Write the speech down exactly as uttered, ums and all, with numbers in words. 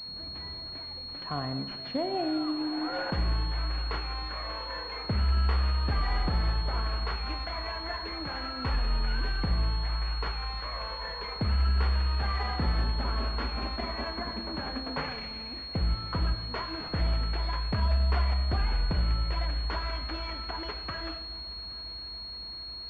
Times change.